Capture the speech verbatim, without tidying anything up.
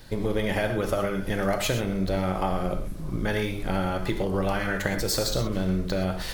moving ahead without an interruption, and uh, uh, many uh, people rely on our transit system, and uh,